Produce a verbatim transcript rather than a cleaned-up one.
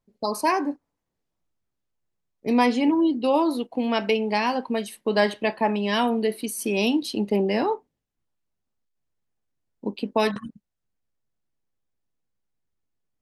Calçada? Imagina um idoso com uma bengala, com uma dificuldade para caminhar, um deficiente, entendeu? O que pode.